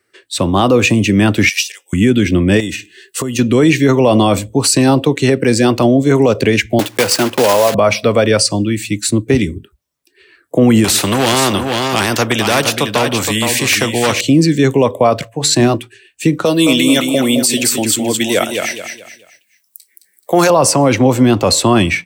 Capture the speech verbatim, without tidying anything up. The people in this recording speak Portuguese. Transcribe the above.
somado aos rendimentos distribuídos no mês, foi de dois vírgula nove por cento, o que representa um vírgula três ponto percentual abaixo da variação do I F I X no período. Com isso, no ano, a rentabilidade total do V I F chegou a quinze vírgula quatro por cento, ficando em linha com o índice de fundos imobiliários. Com relação às movimentações,